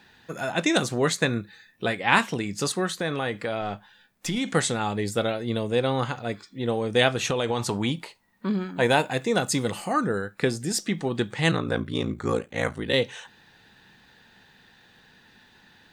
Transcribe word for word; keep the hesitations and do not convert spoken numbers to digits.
I think that's worse than like athletes. That's worse than like uh, T V personalities that are, you know, they don't ha- like, you know, if they have the show like once a week, mm-hmm. like that. I think that's even harder because these people depend on them being good every day.